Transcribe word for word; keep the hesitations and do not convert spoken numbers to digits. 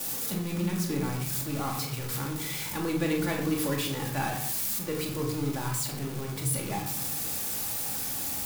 and maybe next week I, we ought to hear from. And we've been incredibly fortunate that the people who we've asked have been willing to say yes.